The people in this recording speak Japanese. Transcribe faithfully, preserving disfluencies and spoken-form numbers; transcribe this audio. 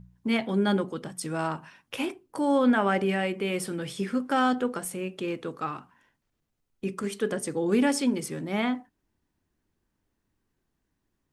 ね、女の子たちは結構な割合でその皮膚科とか整形とか行く人たちが多いらしいんですよね。